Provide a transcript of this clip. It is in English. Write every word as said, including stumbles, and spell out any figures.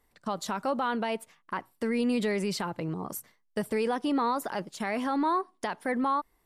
called Choco Bon Bites at three New Jersey shopping malls. The three lucky malls are the Cherry Hill Mall, Deptford Mall,